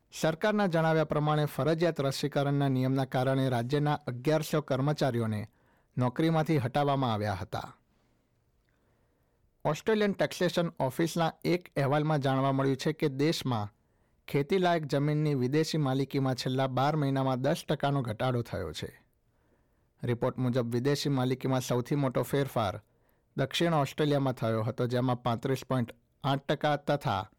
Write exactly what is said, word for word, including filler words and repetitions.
સરકારના જણાવ્યા પ્રમાણે ફરજિયાત રસીકરણના નિયમના કારણે રાજ્યના અગિયારસો કર્મચારીઓને નોકરીમાંથી હટાવવામાં આવ્યા હતા. ઓસ્ટ્રેલિયન ટેક્સેશન ઓફિસના એક અહેવાલમાં જાણવા મળ્યું છે કે દેશમાં ખેતીલાયક જમીનની વિદેશી માલિકીમાં છેલ્લા બાર મહિનામાં દસ ટકાનો ઘટાડો થયો છે. રિપોર્ટ મુજબ વિદેશી માલિકીમાં સૌથી મોટો ફેરફાર દક્ષિણ ઓસ્ટ્રેલિયામાં થયો હતો, જેમાં પાંત્રીસ પોઈન્ટ આઠ ટકા તથા